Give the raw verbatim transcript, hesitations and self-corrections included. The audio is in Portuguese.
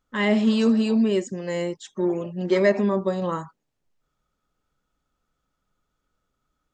Ah, é rio, rio mesmo, né? Tipo, ninguém vai tomar banho lá.